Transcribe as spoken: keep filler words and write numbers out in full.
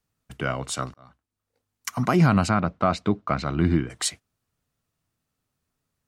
ryhtyä otsaltaan. Onpa ihana saada taas tukkansa lyhyeksi.